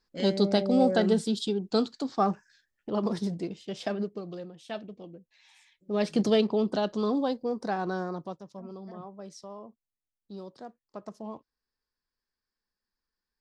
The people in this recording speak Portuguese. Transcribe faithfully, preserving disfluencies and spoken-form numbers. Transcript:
Eu tô até com vontade de assistir, tanto que tu fala. Pelo amor de Deus, a chave do problema, a chave do problema. Eu acho que tu vai encontrar, tu não vai encontrar na, na plataforma normal, vai só em outra plataforma.